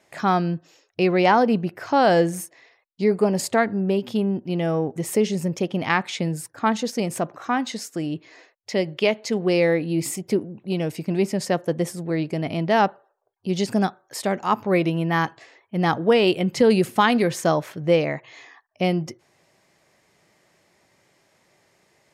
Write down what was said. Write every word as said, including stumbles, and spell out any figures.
become a reality because you're going to start making, you know, decisions and taking actions consciously and subconsciously to get to where you see to, you know, if you convince yourself that this is where you're going to end up, you're just going to start operating in that, in that way until you find yourself there. And